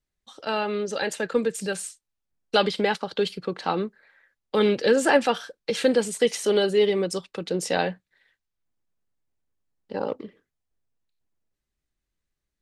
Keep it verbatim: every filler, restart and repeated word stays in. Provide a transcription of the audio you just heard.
ähm, so ein, zwei Kumpels, die das, glaube ich, mehrfach durchgeguckt haben. Und es ist einfach, ich finde, das ist richtig so eine Serie mit Suchtpotenzial. Ja.